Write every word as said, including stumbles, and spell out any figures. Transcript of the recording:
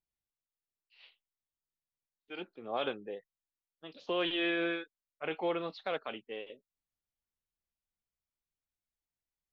するっていうのはあるんで、なんかそういうアルコールの力借りて、